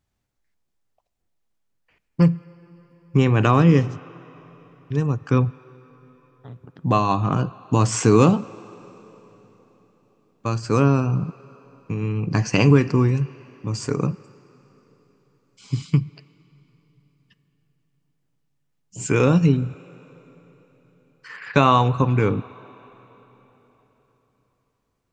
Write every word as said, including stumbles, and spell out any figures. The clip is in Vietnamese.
Nghe mà đói ghê. Nếu mà cơm bò hả? Bò sữa. Bò sữa là ừm, đặc sản quê tôi á. Bò sữa. Sữa thì không, không được.